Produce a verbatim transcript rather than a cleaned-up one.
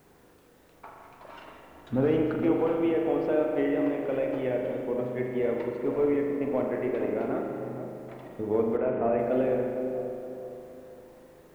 मतलब इंक के ऊपर भी है कौन सा पेज हमने कलर किया, फोटो स्टेट किया, उसके ऊपर भी कितनी क्वांटिटी करेगा ना, तो बहुत बड़ा सारा कलर